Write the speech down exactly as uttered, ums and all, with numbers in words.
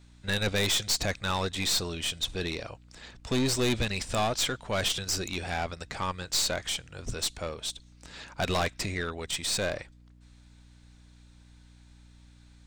and Innovations Technology Solutions video. Please leave any thoughts or questions that you have in the comments section of this post. I'd like to hear what you say.